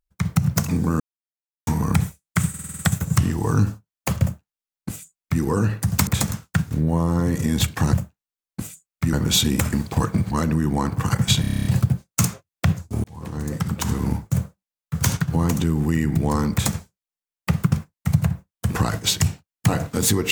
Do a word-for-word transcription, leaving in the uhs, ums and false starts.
viewer, viewer. Why is pri- privacy important? Why do we want privacy? Why do, why do we want privacy? All right, let's see what